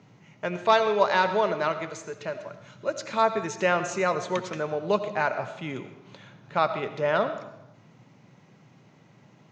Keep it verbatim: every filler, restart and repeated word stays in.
And finally, we'll add one, and that'll give us the tenth line. Let's copy this down, see how this works, and then we'll look at a few. Copy it down.